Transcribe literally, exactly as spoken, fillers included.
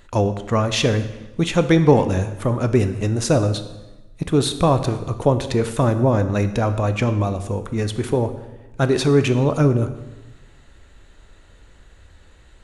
old dry sherry, which had been brought there from a bin in the cellars. It was part of a quantity of fine wine laid down by John Mallathorpe years before, and its original owner